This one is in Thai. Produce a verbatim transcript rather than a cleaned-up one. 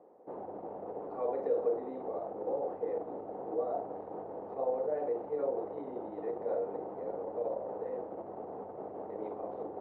เขาไปเจอคนที่ดีกว่าหรือว่าโอเคหรือว่าเขาได้ไปเที่ยวที่ดีๆด้วยกันอะไรอย่างเงี้ยก็ได้ได้มีความสุข